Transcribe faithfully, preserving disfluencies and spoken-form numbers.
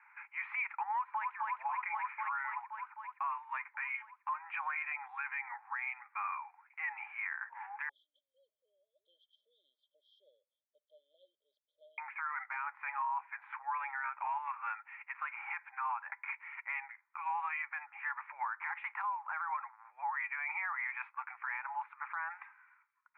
You see, it's almost like you're walking through, uh, like a undulating living rainbow in here. There's, there's trees for sure, but the light is playing through and bouncing off and swirling around all of them. It's like hypnotic. And Lola, you've been here before. Can you actually tell everyone what were you doing here? Were you just looking for animals to befriend?